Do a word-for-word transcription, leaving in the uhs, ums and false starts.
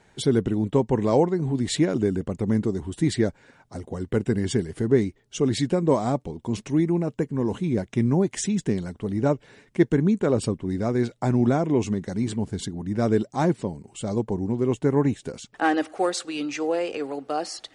Se le preguntó por la orden judicial del Departamento de Justicia, al cual pertenece el F B I, solicitando a Apple construir una tecnología que no existe en la actualidad que permita a las autoridades anular los mecanismos de seguridad del iPhone usado por uno de los terroristas. And of course we enjoy a robust